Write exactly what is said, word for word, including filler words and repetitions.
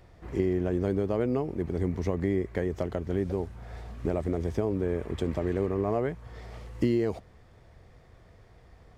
Y el Ayuntamiento de Taberna, Diputación puso aquí, que ahí está el cartelito de la financiación de ochenta mil euros en la nave. Y en